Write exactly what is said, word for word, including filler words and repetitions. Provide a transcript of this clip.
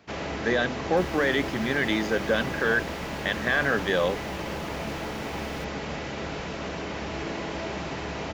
The unincorporated communities of Dunkirk and Hanerville